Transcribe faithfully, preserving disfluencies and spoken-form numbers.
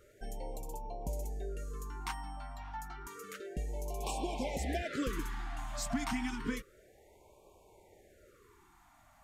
Smokehouse Macklin, speaking of the big